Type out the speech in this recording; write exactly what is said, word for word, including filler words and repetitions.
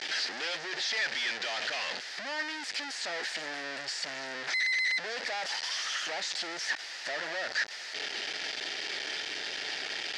Live with Champion dot com. Mornings can start feeling the same. Wake up, brush teeth, go to work.